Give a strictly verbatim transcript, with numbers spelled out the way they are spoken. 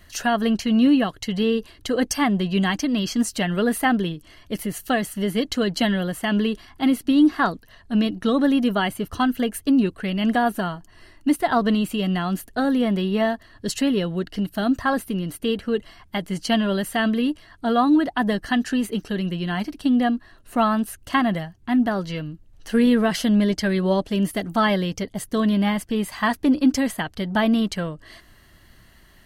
traveling to New York today to attend the United Nations General Assembly. It's his first visit to a General Assembly and is being held amid globally divisive conflicts in Ukraine and Gaza. Mister Albanese announced earlier in the year Australia would confirm Palestinian statehood at this General Assembly, along with other countries including the United Kingdom, France, Canada and Belgium. Three Russian military warplanes that violated Estonian airspace have been intercepted by NATO.